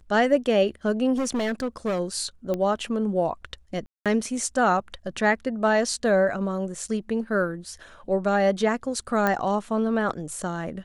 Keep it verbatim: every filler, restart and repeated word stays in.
By the gate, hugging his mantle close, the watchman walked. At times he stopped, attracted by a stir among the sleeping herds, or by a jackal's cry off on the mountainside.